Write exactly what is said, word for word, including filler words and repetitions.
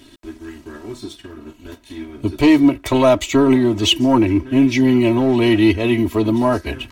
the Greenbrier. What's this tournament meant to you? The pavement collapsed earlier this morning, injuring an old lady heading for the market.